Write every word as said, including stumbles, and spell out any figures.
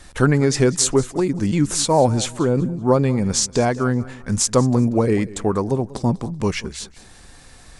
Turning his head swiftly, the youth saw his friend running in a staggering and stumbling way toward a little clump of bushes.